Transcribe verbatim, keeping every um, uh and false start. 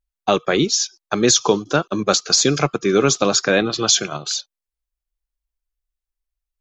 El país a més compta amb estacions repetidores de les cadenes nacionals.